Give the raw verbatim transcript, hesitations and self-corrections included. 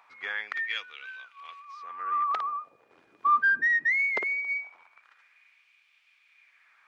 gang together in the hot summer evening.